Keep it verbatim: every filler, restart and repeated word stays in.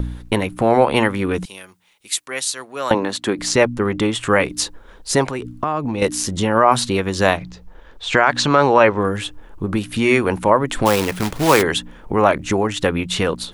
in a formal interview with him, expressed their willingness to accept the reduced rates, simply augments the generosity of his act. Strikes among laborers would be few and far between if employers were like George W. Childs.